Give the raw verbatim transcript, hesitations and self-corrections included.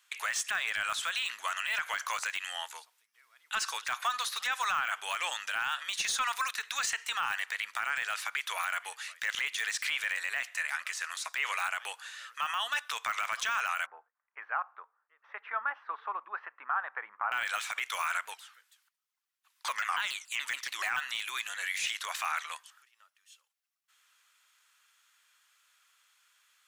Questa era la sua lingua, non era qualcosa di nuovo. Ascolta, quando studiavo l'arabo a Londra mi ci sono volute due settimane per imparare l'alfabeto arabo, per leggere e scrivere le lettere, anche se non sapevo l'arabo, ma Maometto parlava già l'arabo. Esatto, se ci ho messo solo due settimane per imparare l'alfabeto arabo, come mai in ventidue anni lui non è riuscito a farlo?